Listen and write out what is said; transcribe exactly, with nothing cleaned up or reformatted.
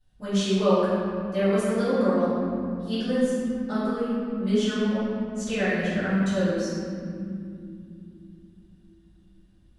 When she woke, there was the little girl, heedless, ugly, miserable, staring at her own toes.